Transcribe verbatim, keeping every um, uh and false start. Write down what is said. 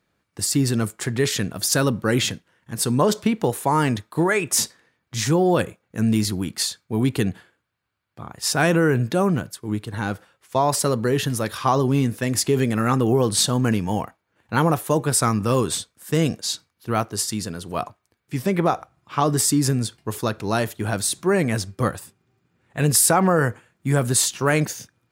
the season of tradition, of celebration. And so most people find great joy in these weeks where we can buy cider and donuts, where we can have fall celebrations like Halloween, Thanksgiving, and around the world, so many more. And I want to focus on those things throughout this season as well. If you think about how the seasons reflect life, you have spring as birth. And in summer, you have the strength